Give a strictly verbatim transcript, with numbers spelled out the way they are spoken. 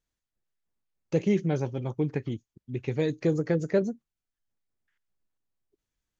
تكييف مثلا، فلنقول تكييف بكفاءة كذا كذا كذا.